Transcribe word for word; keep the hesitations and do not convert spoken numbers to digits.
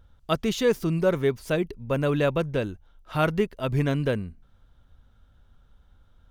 अतिशय सुंदर वेबसाईट बनवल्याबद्दल हार्दिक अभिनंदन.